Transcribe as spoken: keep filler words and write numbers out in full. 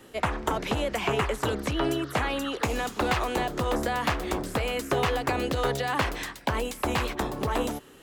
Up here the haters look teeny tiny. Pin up girl on that poster. Say it so like I'm Doja. Icy, white.